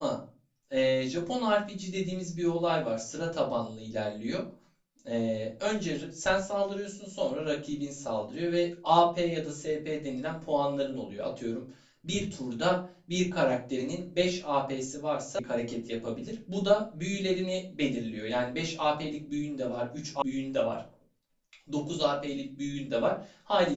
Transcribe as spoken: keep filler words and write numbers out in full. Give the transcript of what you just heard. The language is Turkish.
Ha, e, Japon R P G dediğimiz bir olay var. Sıra tabanlı ilerliyor. E, önce r- sen saldırıyorsun, sonra rakibin saldırıyor ve A P ya da S P denilen puanların oluyor. Atıyorum bir turda bir karakterinin beş A P'si varsa bir hareket yapabilir. Bu da büyülerini belirliyor. Yani beş A P'lik büyün de var, üç A P büyün de var, dokuz A P'lik büyüğün de var. Haliyle